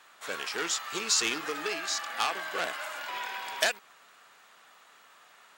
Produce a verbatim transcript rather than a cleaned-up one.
finishers, he seemed the least out of breath. Ed